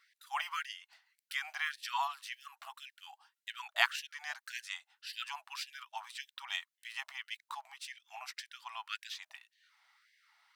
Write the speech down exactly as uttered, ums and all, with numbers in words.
খড়িবাড়ি কেন্দ্রের জল জীবন প্রকল্প এবং একশো দিনের কাজে স্বজন পোষণের অভিযোগ তুলে বিজেপির বিক্ষোভ মিছিল অনুষ্ঠিত হলো বাতাসিতে।